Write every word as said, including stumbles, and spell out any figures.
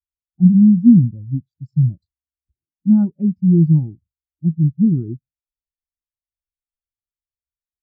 and a New Zealander reached the summit. Now eighty years old, Edmund Hillary